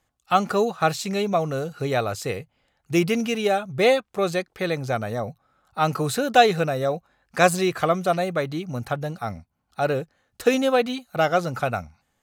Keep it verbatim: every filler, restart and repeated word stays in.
आंखौ हारसिङै मावनो होयालासे दैदेनगिरिया बे प्रजेक्ट फेलें जानायाव आंखौसो दाय होनायाव गाज्रि खालामजानाय बायदि मोनथारदों आं आरो थैनोबायदि रागा जोंखादां।